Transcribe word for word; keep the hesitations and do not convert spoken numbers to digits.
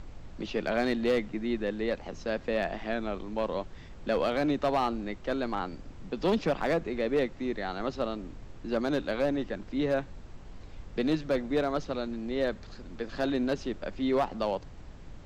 مش الاغاني اللي هي الجديده اللي هي تحسها فيها اهانه للمراه. لو اغاني طبعا نتكلم عن بتنشر حاجات ايجابيه كتير، يعني مثلا زمان الاغاني كان فيها بنسبه كبيره مثلا ان هي بتخلي الناس يبقى في وحده وطن،